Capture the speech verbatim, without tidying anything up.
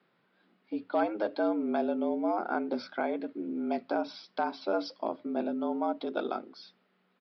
He coined the term melanoma and described metastasis of melanoma to the lungs.